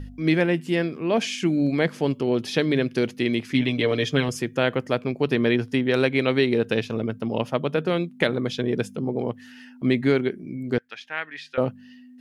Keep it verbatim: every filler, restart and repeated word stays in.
Mivel egy ilyen lassú, megfontolt, semmi nem történik feelingje van, és nagyon szép tájakat látunk, volt egy meditatív jellegén, a végére teljesen lementem alfába, tehát olyan kellemesen éreztem magam, amíg görgött a stáblista,